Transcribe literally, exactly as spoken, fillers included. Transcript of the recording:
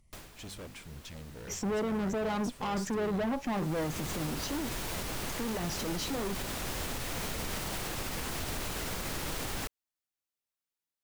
Sıvıra nazaran artıları daha fazla olsa senin için freelance çalışma olur.